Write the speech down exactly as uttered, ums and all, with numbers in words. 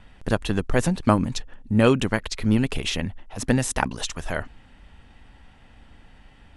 but up to the present moment, no direct communication has been established with her.